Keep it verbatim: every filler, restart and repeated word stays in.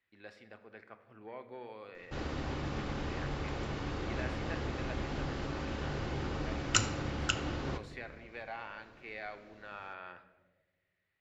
il sindaco del capoluogo e, e anche il sindaco della città del Torino, magari si arriverà anche a una